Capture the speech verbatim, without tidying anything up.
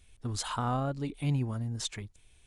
There was hardly anyone in the street.